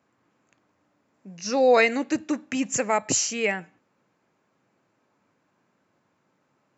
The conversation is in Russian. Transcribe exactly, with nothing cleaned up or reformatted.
джой ну ты тупица вообще